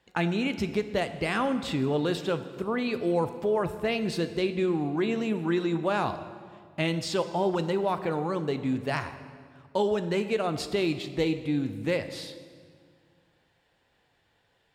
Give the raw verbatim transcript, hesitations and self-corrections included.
I needed to get that down to a list of three or four things that they do really, really well. And so, oh, when they walk in a room, they do that. Oh, when they get on stage, they do this.